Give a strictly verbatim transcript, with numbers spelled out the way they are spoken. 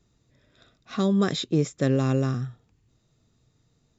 How much IS The Lala